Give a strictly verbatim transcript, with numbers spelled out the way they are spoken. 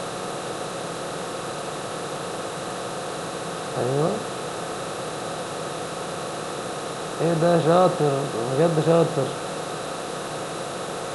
ايوه ايه ده، شاطر بجد شاطر.